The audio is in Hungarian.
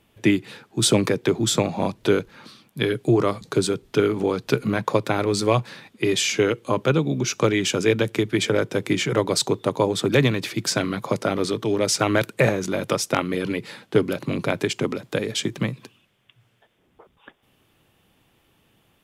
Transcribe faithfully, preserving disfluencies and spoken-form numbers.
huszonkettő-huszonhat óra között volt meghatározva, és a pedagógus kar és az érdekképviseletek is ragaszkodtak ahhoz, hogy legyen egy fixen meghatározott óraszám, mert ehhez lehet aztán mérni többletmunkát és többletteljesítményt.